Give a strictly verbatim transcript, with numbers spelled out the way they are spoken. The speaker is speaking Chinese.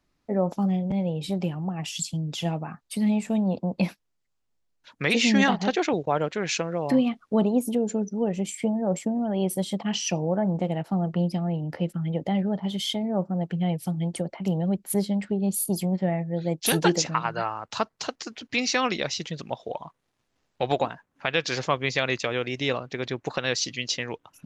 肉放在那里是两码事情，你知道吧？就等于说你你就是没熏啊，它你把它，就是五花肉，就是生肉啊。对呀，我的意思就是说，如果是熏肉，熏肉的意思是它熟了，你再给它放到冰箱里，你可以放很久。但是如果它是生肉，放在冰箱里放很久，它里面会滋生出一些细菌，虽然说在极真的低的温度下。假的啊？它它这这冰箱里啊，细菌怎么活啊？我不管，反正只是放冰箱里，脚就离地了，这个就不可能有细菌侵入。